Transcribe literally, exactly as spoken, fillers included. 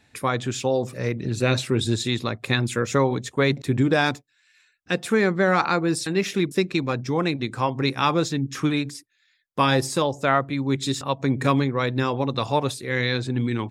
try to solve a disastrous disease like cancer. So it's great to do that. At Triumvera, I was initially thinking about joining the company. I was intrigued by cell therapy, which is up and coming right now, one of the hottest areas in immunotherapy.